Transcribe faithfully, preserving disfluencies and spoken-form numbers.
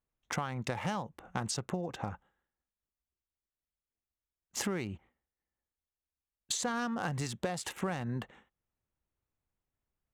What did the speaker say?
trying to help and support her. three. Sam and his best friend